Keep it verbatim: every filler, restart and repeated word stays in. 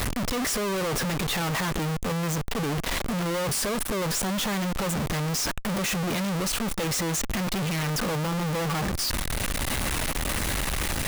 It takes so little to make a child happy, but it is a pity, in a world so full of sunshine and pleasant things, that there should be any wistful faces, empty hands, or vulnerable hearts.